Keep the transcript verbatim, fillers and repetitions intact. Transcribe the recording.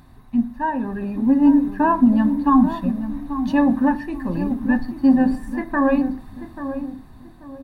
entirely within Permian Township geographically, but it is a separate